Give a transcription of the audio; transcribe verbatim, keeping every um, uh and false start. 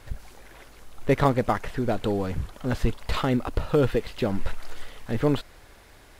they can't get back through that doorway unless they time a perfect jump. And if you want to